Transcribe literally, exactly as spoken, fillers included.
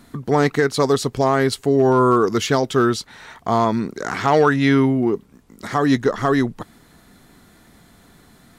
blankets, other supplies for the shelters. Um, how are you? How are you? How are you?